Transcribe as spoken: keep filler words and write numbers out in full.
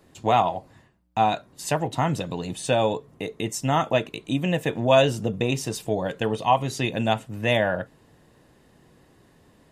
as well, uh, several times, I believe. So it, it's not like, even if it was the basis for it, there was obviously enough there.